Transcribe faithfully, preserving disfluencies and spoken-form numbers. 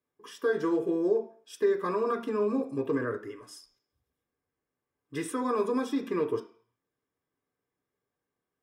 したい情報を指定可能な機能も求められています。実装が望ましい機能として、